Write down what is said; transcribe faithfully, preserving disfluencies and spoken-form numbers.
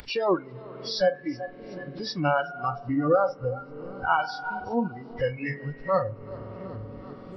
Surely, said he, this man must be your husband, as he only can live with her.